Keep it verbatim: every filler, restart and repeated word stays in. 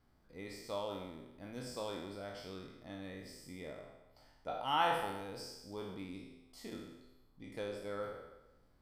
a solute, and this solute was actually NaCl. The I for this would be two, because there are